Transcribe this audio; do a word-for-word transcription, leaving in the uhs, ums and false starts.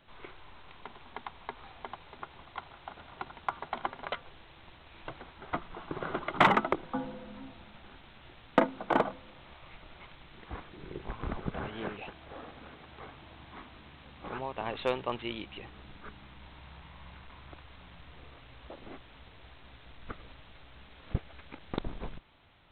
咁摩打係相當之熱嘅。